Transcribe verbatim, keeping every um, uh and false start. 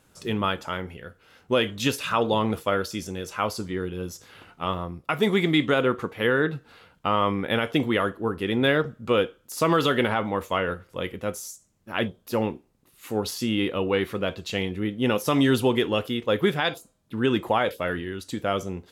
in my time here. Like just how long the fire season is, how severe it is. Um, I think we can be better prepared. Um, and I think we are, we're getting there, but summers are going to have more fire. Like that's, I don't foresee a way for that to change. We, you know, some years we'll get lucky. Like we've had really quiet fire years. two thousand